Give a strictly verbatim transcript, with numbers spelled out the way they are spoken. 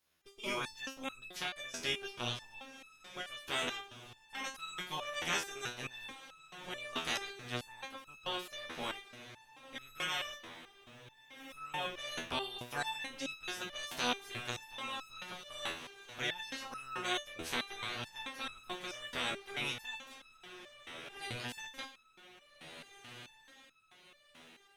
He was just wanting to chuck it as deep as possible, which was kind of, kind of comical, and I guess in the, in the, when you look at it just from like a football standpoint, if you're gonna throw a bad ball, throwing it deep is the best option because it's almost like a fun. But he was just running back and chucking it. It was kind of comical because every time, I mean, he touched. I didn't know